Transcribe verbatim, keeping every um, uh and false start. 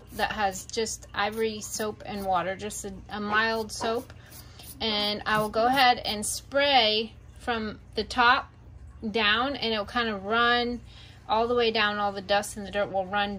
that has just Ivory soap and water, just a, a mild soap. And I will go ahead and spray from the top down, and it'll kind of run all the way down. All the dust and the dirt will run